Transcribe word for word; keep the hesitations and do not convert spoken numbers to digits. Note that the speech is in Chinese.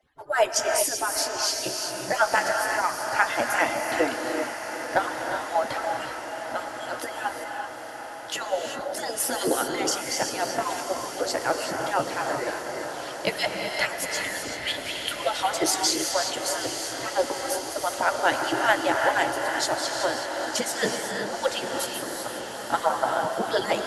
外界释放信息，让大家知道他还在，对。然后他，然后这样就震慑我那些想要报复或想要除掉他的人，因为他之前频频出了好几次新闻，就是他的公司怎么罚款一万、两万这种小新闻，其实目的不是呃，为了来